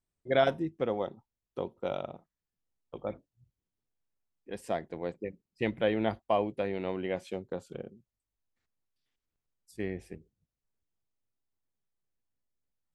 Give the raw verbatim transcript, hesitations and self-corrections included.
gratis, pero bueno, toca, toca. Exacto, pues sie- siempre hay unas pautas y una obligación que hacer. Sí, sí.